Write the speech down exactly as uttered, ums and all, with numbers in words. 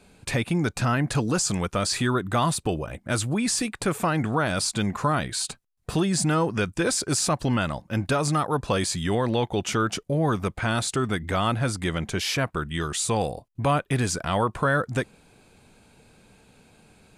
taking the time to listen with us here at Gospel Way as we seek to find rest in Christ. Please know that this is supplemental and does not replace your local church or the pastor that God has given to shepherd your soul. But it is our prayer that